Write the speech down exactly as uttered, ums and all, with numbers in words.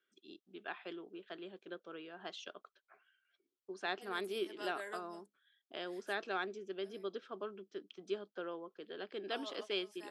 دقيق بيبقى حلو، بيخلّيها كده طريّة هشة أكتر. وساعات لو حلوة دي، عندي هابقى لأ أجرّبها. آه، آآ وساعات لو عندي زبادي إمم. باضيفها برضه بت بتدّيها الطراوة كده، لكن ده مش آه، آه، أساسي لأ. فعلًا.